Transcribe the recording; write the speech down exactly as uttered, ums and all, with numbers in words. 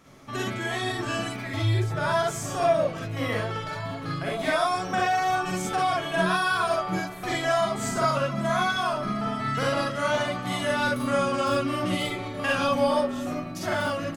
The dream that keeps my soul again. A young man that started out with feet on solid ground. Then I drank it out from underneath and I walked from town to